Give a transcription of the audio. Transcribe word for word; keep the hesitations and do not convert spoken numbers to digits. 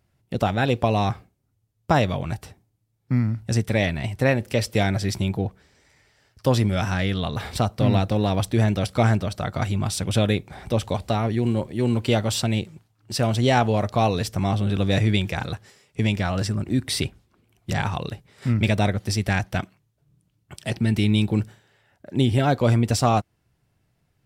jotain välipalaa, päiväunet mm. ja sitten treeneihin. Treenit kesti aina siis niinku tosi myöhään illalla. Saattoi mm. olla, että ollaan vasta yksitoista kaksitoista aikaa himassa, kun se oli tuossa kohtaa junnu, junnu kiekossa, niin se on se jäävuoro kallista. Mä asun silloin vielä Hyvinkäällä. Hyvinkäällä oli silloin yksi jäähalli, mm. mikä tarkoitti sitä, että, että mentiin niin kuin niihin aikoihin, mitä saa